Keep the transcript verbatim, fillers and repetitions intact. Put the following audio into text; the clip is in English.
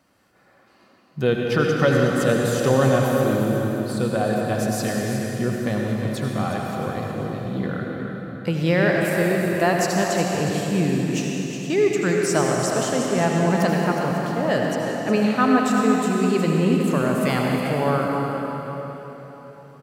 The church president said, store enough food so that, if necessary, your family can survive for a whole year. A year of food? That's going to take a huge, huge root cellar, especially if you have more than a couple of kids. I mean, how much food do you even need for a family for